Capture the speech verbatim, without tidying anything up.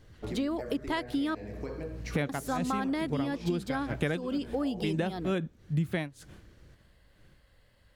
जे ओह् इत्थै कि'यां समानै दियां चीजां चोरी होई गेदियां न। डिफेंस